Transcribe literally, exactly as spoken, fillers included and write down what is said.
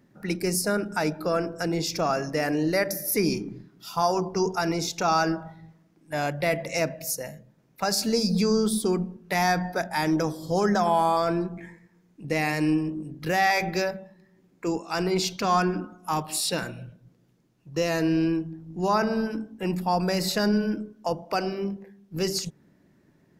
application icon uninstall. Then let's see how to uninstall uh, that apps. Firstly, you should tap and hold on, then drag to uninstall option. Then one information open which